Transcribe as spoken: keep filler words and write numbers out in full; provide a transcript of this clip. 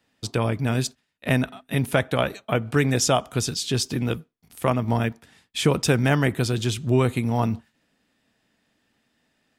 was diagnosed. And in fact, I, I bring this up because it's just in the front of my short-term memory because I was just working on